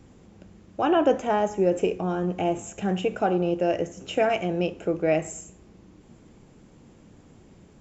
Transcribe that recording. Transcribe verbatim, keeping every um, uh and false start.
one of the tasks we will take on as country coordinator is to try and make progress